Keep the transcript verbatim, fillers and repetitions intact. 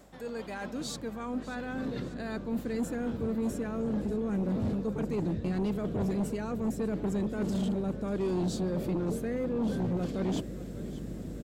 Delegados que vão para a Conferência Provincial de Luanda, do partido. E a nível presidencial vão ser apresentados os relatórios financeiros, os relatórios